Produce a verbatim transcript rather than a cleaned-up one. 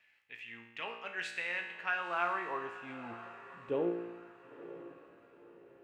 If you don't understand Kyle Lowry, or if you don't